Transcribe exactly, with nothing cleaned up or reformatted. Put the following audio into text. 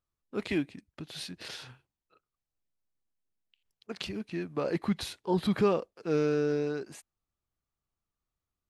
Ok, ok, pas de souci. Ok, ok, bah écoute, en tout cas, euh,